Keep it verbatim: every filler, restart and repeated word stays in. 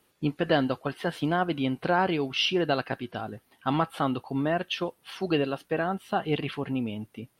impedendo a qualsiasi nave di entrare o uscire dalla capitale, ammazzando commercio, fughe della speranza e rifornimenti.